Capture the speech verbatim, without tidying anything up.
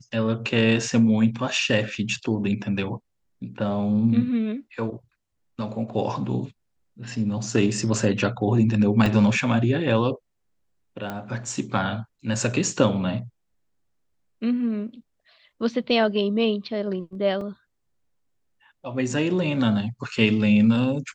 ela quer ser muito a chefe de tudo, entendeu? Então, Uhum. eu não concordo, assim, não sei se você é de acordo, entendeu? Mas eu não chamaria ela para participar nessa questão, né? Uhum. Você tem alguém em mente além dela? Talvez a Helena, né? Porque a Helena,